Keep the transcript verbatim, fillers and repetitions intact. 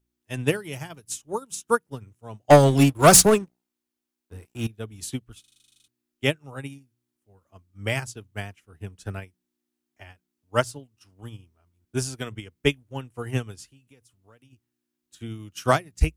And there you have it. Swerve Strickland from All Elite Wrestling. The A E W Super getting ready for a massive match for him tonight at Wrestle Dream. I mean, this is going to be a big one for him as he gets ready to try to take